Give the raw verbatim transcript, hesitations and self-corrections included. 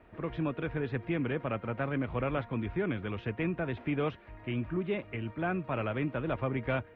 próximo trece de septiembre para tratar de mejorar las condiciones de los setenta despidos que incluye el plan para la venta de la fábrica